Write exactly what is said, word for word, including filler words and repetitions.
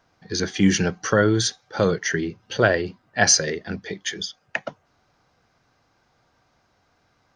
is a fusion of prose, poetry, play, essay and pictures.